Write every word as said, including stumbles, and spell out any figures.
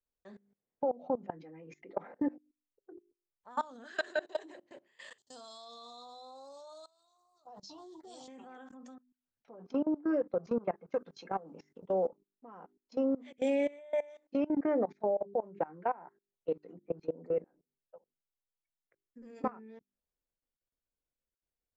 本本山じゃないですけど。ああ。そう。神宮ええ、なるほど。そう、神宮と神社ってちょっと違うんですけど、まあ、神ええ。神宮の総本山が、えっと、伊勢神宮なんですけど、うまあ、ーん。